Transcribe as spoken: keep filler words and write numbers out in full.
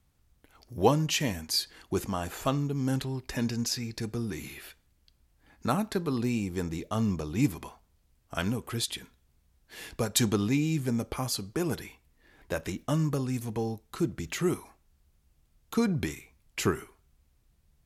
One chance with my fundamental tendency to believe. Not to believe in the unbelievable. I'm no Christian. But to believe in the possibility that the unbelievable could be true. Could be true.